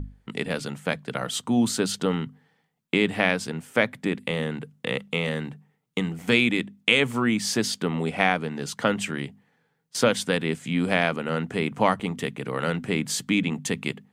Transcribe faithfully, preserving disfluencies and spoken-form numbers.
It has infected our school system. It has infected and and invaded every system we have in this country, such that if you have an unpaid parking ticket or an unpaid speeding ticket,